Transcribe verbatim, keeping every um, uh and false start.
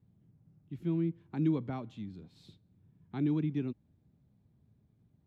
You feel me? I knew about Jesus. I knew what he did on